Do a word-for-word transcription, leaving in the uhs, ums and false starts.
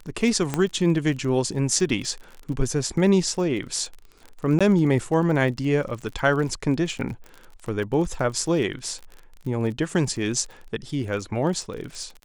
The case of rich individuals in cities who possess many slaves. From them you may form an idea of the tyrant's condition, for they both have slaves. The only difference is that he has more slaves.